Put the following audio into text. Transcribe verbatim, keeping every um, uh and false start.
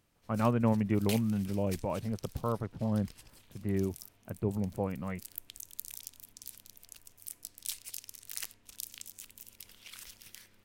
I know they normally do London in July, but I think it's the perfect time to do a Dublin Fight Night.